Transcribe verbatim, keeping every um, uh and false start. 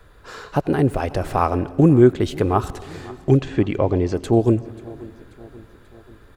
hatten ein Weiterfahren unmöglich gemacht und für die Organisatoren